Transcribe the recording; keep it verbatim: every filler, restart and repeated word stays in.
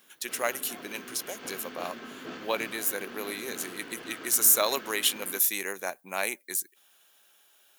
to try to keep it in perspective about what it is that it really is. It, it, it is a celebration of the theater. That night is